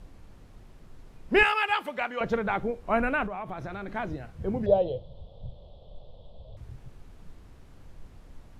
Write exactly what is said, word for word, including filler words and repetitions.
Me am for Gabi watching the Daku, or another office and an Kazia, a movie.